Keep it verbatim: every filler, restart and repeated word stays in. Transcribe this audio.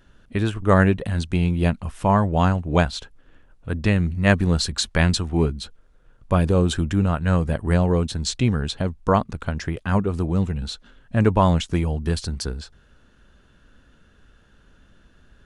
It is regarded as being yet a far wild west, a dim, nebulous expanse of woods, by those who do not know that railroads and steamers have brought the country out of the wilderness and abolished the old distances.